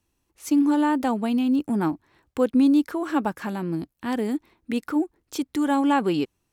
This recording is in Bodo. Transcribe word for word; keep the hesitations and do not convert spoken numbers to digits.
सिंहलआ दावबायनायनि उनाव पद्मिनीखौ हाबा खालामो आरो बिखौ चित्तूरआव लाबोयो।